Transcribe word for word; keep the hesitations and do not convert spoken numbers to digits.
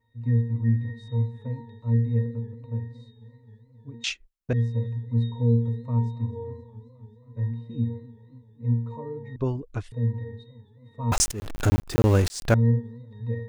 give the reader some faint idea of the place, which they said was called the fasting room, and here incorrigible offenders fasted until they starved to death.